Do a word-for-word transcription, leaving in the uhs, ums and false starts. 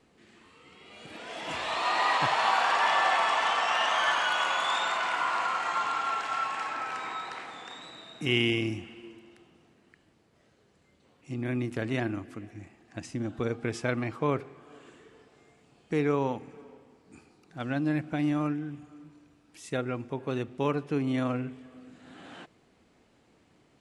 Y, y no en italiano, porque así me puedo expresar mejor. Pero hablando en español, se habla un poco de portuñol.